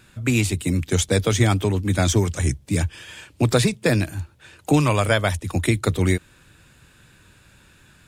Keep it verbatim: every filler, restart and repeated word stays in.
biisikin, josta ei tosiaan tullut mitään suurta hittiä. Mutta sitten kunnolla rävähti, kun Kikka tuli